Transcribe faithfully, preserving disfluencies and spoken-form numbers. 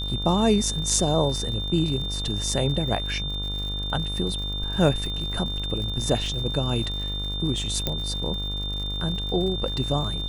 He buys and sells in obedience to the same direction, and feels perfectly comfortable in possession of a guide who is responsible and all but divine.